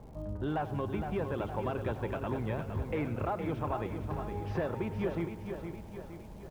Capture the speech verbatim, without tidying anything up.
Las noticias de las comarcas de Cataluña en Radio Sabadell. Servicios y